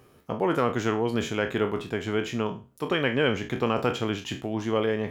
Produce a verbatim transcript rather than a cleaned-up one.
A boli tam akože rôzne všelijakí roboti, takže väčšinou, toto inak neviem, že keď to natáčali, že či používali aj